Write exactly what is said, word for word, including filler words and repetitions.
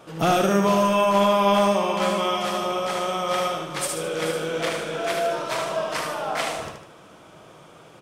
أرباب